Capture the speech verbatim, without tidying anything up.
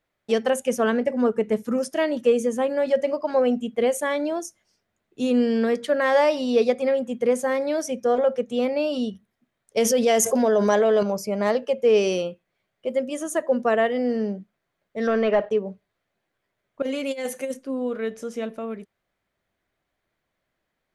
y otras que solamente como que te frustran y que dices, ay no, yo tengo como veintitrés años y no he hecho nada y ella tiene veintitrés años y todo lo que tiene y eso ya es como lo malo, lo emocional, que te, que te empiezas a comparar en, en lo negativo. ¿Cuál dirías que es tu red social favorita?